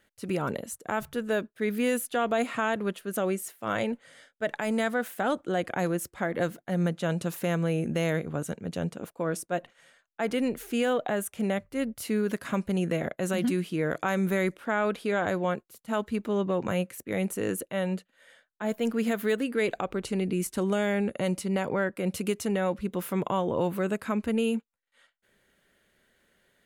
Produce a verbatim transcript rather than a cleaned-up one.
to be honest. After the previous job I had, which was always fine, but I never felt like I was part of a Magenta family there. It wasn't Magenta, of course, but I didn't feel as connected to the company there as mm-hmm. I do here. I'm very proud here. I want to tell people about my experiences, and I think we have really great opportunities to learn and to network and to get to know people from all over the company.